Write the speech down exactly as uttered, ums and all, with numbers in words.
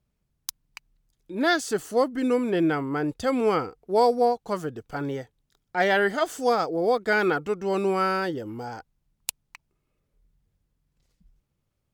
Nursefoɔ binom nenam mantam a wɔrewɔ covid paneɛ. Ayarehwɛfoɔ a wɔwɔ Ghana dodoɔ no ara yɛ mmaa.